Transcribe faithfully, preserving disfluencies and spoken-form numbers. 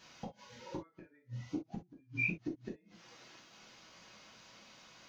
quoique avec beaucoup de difficultés.